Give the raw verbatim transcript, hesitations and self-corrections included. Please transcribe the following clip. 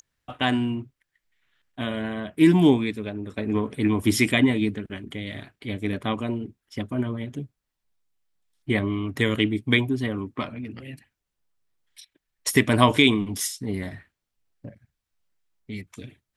akan eh, ilmu gitu kan, untuk ilmu ilmu fisikanya gitu kan, kayak yang kita tahu kan, siapa namanya tuh yang teori Big Bang tuh saya lupa gitu ya. Stephen Hawking, iya itu.